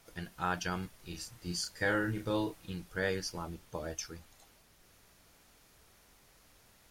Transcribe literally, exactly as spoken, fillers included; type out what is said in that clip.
An ajam is discernible in pre-Islamic poetry.